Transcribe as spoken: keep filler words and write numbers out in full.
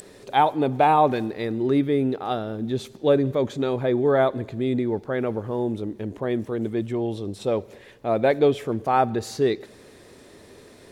out and about and, and leaving, uh, just letting folks know, hey, we're out in the community, we're praying over homes and, and praying for individuals. And so uh, that goes from five to six.